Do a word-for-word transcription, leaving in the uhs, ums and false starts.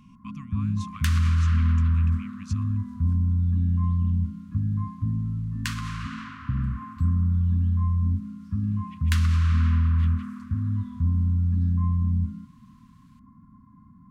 Otherwise, I would ask you to let me resign.